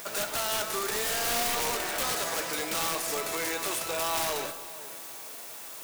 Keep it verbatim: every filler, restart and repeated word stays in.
Кто-то одурел, кто-то проклинал свой быт, устал.